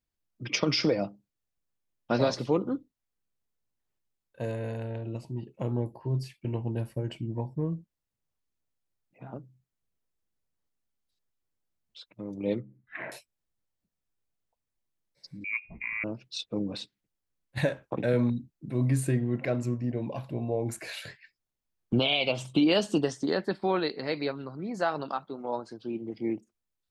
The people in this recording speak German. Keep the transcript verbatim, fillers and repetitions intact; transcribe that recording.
Wird schon schwer. Hast du was gefunden? Äh, lass mich einmal kurz, ich bin noch in der falschen Woche. Ja. Das ist kein Problem. Irgendwas. ähm, Logistik wird ganz solide um acht Uhr morgens geschrieben. Nee, das ist die erste, das ist die erste Folie. Hey, wir haben noch nie Sachen um acht Uhr morgens geschrieben gefühlt.